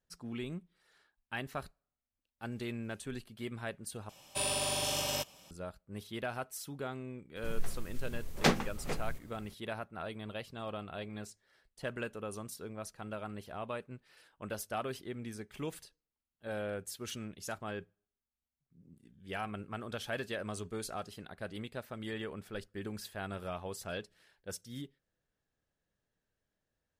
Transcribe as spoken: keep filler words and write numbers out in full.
Schooling einfach an den natürlich Gegebenheiten zu haben. Gesagt, nicht jeder hat Zugang äh, zum Internet den ganzen Tag über, nicht jeder hat einen eigenen Rechner oder ein eigenes Tablet oder sonst irgendwas, kann daran nicht arbeiten und dass dadurch eben diese Kluft äh, zwischen, ich sag mal, ja, man, man unterscheidet ja immer so bösartig in Akademikerfamilie und vielleicht bildungsfernerer Haushalt, dass die